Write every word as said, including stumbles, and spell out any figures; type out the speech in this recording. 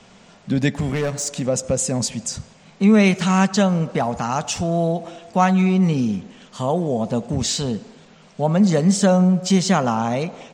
de découvrir ce qui va se passer ensuite. 因为它正表达出关于你和我的故事，我们人生接下来